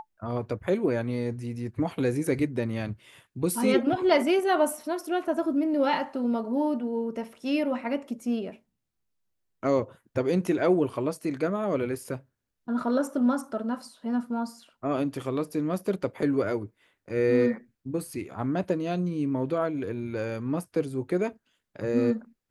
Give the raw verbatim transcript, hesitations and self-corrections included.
اه طب حلو يعني، دي دي طموح لذيذة جدا يعني. هي بصي، طموح لذيذة، بس في نفس الوقت هتاخد مني وقت ومجهود وتفكير وحاجات كتير. اه طب انت الاول خلصتي الجامعة ولا لسه؟ انا خلصت الماستر نفسه هنا في مصر. اه انت خلصتي الماستر، طب حلو قوي. آه امم. بصي عامة يعني موضوع ال- ال- الماسترز وكده، آه امم.